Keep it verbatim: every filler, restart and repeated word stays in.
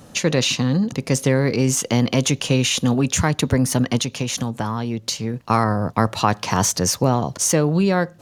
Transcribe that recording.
tradition because there is an educational, we try to bring some educational value to our, our podcast as well. So we are